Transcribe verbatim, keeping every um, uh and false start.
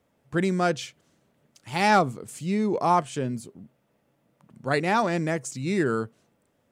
pretty much have few options right now and next year